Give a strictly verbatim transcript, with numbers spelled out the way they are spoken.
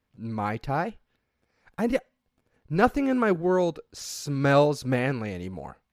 Mai Tai? I, nothing in my world smells manly anymore.